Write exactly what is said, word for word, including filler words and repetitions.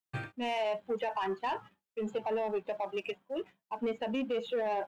मैं पूजा Panchal, principle of Victor public school, अपने सभी